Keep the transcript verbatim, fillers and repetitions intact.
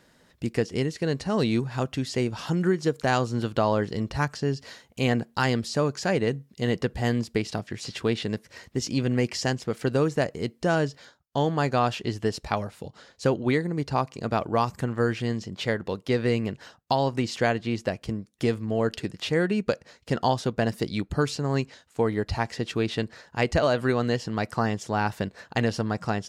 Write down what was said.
because it is going to tell you how to save hundreds of thousands of dollars in taxes, and I am so excited, and it depends based off your situation if this even makes sense, but for those that it does, oh my gosh, is this powerful. So we're going to be talking about Roth conversions and charitable giving and all of these strategies that can give more to the charity, but can also benefit you personally for your tax situation. I tell everyone this and my clients laugh, and I know some of my clients